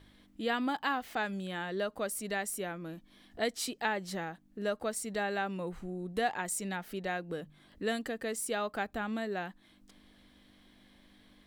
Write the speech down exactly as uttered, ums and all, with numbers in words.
Yame afamia le kɔsiɖa sia me. Etsi adza le kɔsiɖa la me ʋuu de asi na afi ɖa gbe. Le ŋkeke siawo katã me la,